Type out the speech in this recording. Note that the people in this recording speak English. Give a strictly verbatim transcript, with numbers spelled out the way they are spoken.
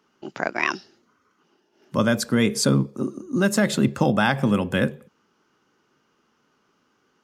program. Well, that's great. So let's actually pull back a little bit.